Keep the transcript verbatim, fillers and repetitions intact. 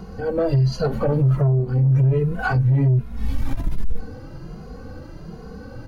Anna is suffering from migraine again.